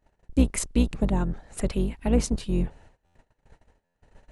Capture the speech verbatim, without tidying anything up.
Speak, speak, madame, said he, I listen to you.